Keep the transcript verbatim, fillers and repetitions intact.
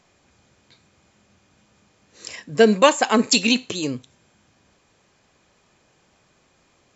донбасс антигрипин